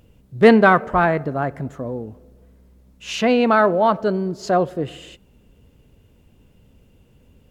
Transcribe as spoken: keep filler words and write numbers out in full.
Bend our pride to thy control. Shame our wanton selfish